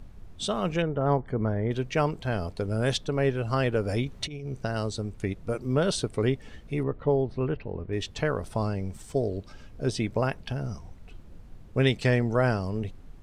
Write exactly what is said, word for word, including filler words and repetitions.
Sergeant Alcamaid jumped out at an estimated height of eighteen thousand feet, but mercifully he recalled little of his terrifying fall as he blacked out. When he came round,